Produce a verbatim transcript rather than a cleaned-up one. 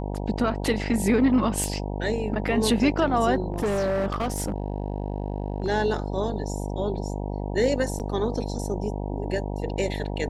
بتوع التلفزيون المصري. ايوه ما كانش هما بتوع فيه التلفزيون قنوات المصري. آه، خاصة. لا لا خالص خالص. ده هي بس القنوات الخاصة دي جت في الآخر كده.